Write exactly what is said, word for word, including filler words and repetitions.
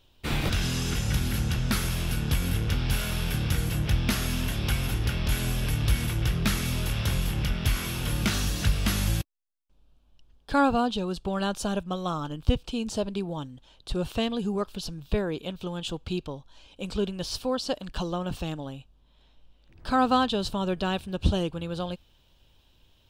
Caravaggio was born outside of Milan in fifteen seventy-one to a family who worked for some very influential people, including the Sforza and Colonna family. Caravaggio's father died from the plague when he was only